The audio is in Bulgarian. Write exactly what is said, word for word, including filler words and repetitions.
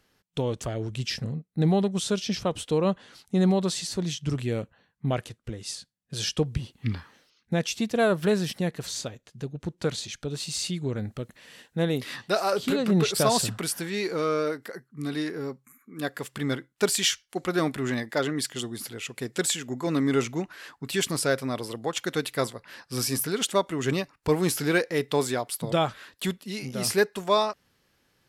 То, това е логично. Не мога да го сърчнеш в App Store и не мога да си свалиш другия маркетплейс. Защо би? Да. Значи ти трябва да влезеш в някакъв сайт, да го потърсиш, па да си сигурен. Пък, нали, да, а, хиляди неща само са. Си представи а, нали, а, някакъв пример. Търсиш определено приложение, кажем, искаш да го инсталираш. Окей, търсиш Google, намираш го, отиваш на сайта на разработчика и той ти казва, за да си инсталираш това приложение, първо инсталирай ей този App Store. Да. Ти, и, да. и след това